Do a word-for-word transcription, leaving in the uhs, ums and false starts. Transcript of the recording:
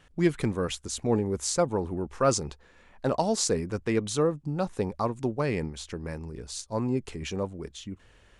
We have conversed this morning with several who were present, and all say that they observed nothing out of the way in Mister Manlius on the occasion of which you